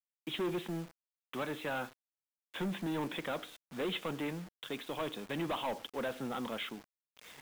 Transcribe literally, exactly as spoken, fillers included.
Ich will wissen, du hattest ja fünf Millionen Pickups. Welche von denen trägst du heute, wenn überhaupt? Oder ist es ein anderer Schuh?